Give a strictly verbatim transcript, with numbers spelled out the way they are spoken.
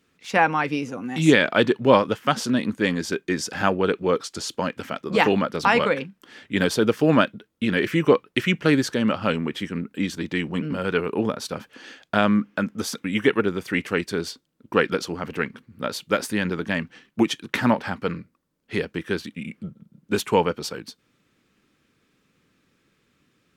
share my views on this. Yeah, I did. Well, the fascinating thing is is how well it works despite the fact that the yeah, format doesn't I work. I agree. You know, so the format, you know, if you got if you play this game at home, which you can easily do, Wink mm. Murder, all that stuff, um, and the, you get rid of the three traitors, great, let's all have a drink. That's that's the end of the game, which cannot happen here because you, there's twelve episodes.